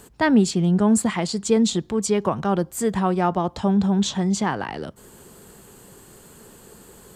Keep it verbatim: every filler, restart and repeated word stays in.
但米其林公司还是坚持不接广告的自掏腰包通通撑下来了。